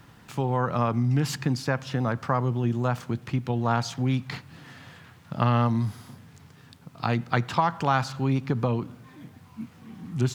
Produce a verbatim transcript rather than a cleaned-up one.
for a misconception I probably left with people last week. Um, I, I talked last week about